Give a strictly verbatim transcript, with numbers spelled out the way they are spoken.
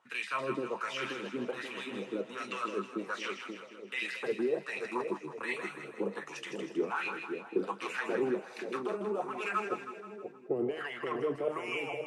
Recaudo vocaciones múltiples a todas las publicaciones. El expediente de Corte Suprema y de Corte Constitucional. El doctor Jaime Lula. El doctor Lula, muy buena noche.